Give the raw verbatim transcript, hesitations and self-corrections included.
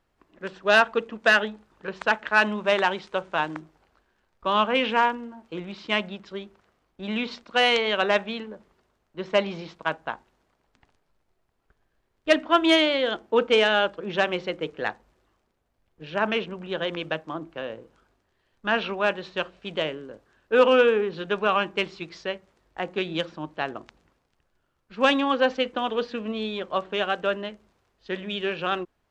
Le soir que tout Paris le sacra nouvel Aristophane, quand Réjane et Lucien Guitry illustrèrent la ville de sa Lysistrata. Quelle première au théâtre eut jamais cet éclat? Jamais je n'oublierai mes battements de cœur, ma joie de sœur fidèle, heureuse de voir un tel succès accueillir son talent. Joignons à ces tendres souvenirs offerts à Donnet, celui de Jeanne